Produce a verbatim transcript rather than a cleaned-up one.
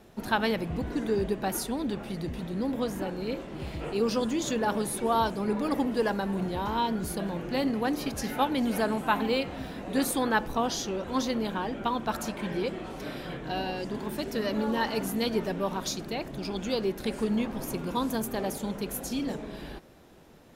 On travaille avec beaucoup de, de passion depuis, depuis de nombreuses années. Et aujourd'hui, je la reçois dans le ballroom de la Mamounia. Nous sommes en pleine cent cinquante-quatre, mais nous allons parler de son approche en général, pas en particulier. Euh, donc en fait, Amina Exnay est d'abord architecte. Aujourd'hui, elle est très connue pour ses grandes installations textiles.